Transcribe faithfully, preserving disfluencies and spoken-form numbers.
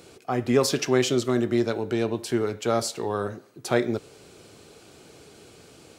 ideal situation is going to be that we'll be able to adjust or tighten the